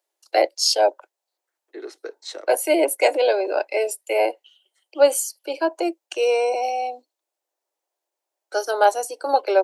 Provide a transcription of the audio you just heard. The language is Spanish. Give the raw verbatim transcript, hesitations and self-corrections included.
Pet Shop. Little Pet Shop. Pues sí, es casi lo mismo. Este, pues fíjate que, pues nomás así como que lo